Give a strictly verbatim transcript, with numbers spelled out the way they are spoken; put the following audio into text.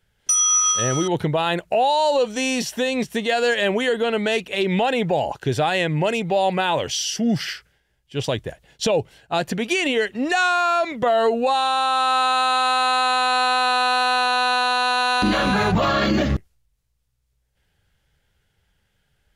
And we will combine all of these things together, and we are going to make a money ball, because I am Moneyball Maller. Swoosh. Just like that. So, uh, to begin here, number one. Number one.